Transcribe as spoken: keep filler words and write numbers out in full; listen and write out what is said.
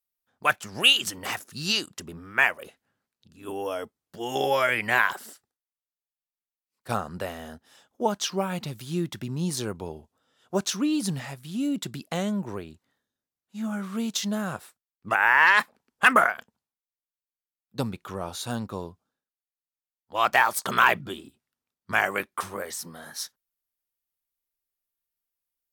What reason have you to be merry? You're poor enough. Come then, what right have you to be miserable? What reason have you to be angry? You are rich enough. Bah! Humbug! Don't be cross, uncle. What else can I be? Merry Christmas.